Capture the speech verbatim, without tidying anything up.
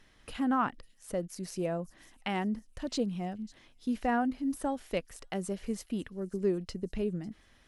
"Cannot," said Soussio, and, touching him, he found himself fixed as if his feet were glued to the pavement.